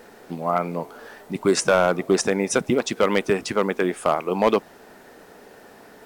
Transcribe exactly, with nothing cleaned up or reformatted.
anno di questa, di questa iniziativa ci permette, ci permette di farlo in modo